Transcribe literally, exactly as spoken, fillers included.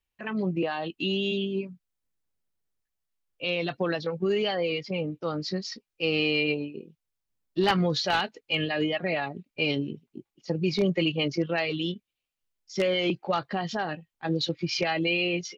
Guerra Mundial y eh, la población judía de ese entonces, eh, la Mossad en la vida real, el Servicio de Inteligencia israelí, se dedicó a cazar a los oficiales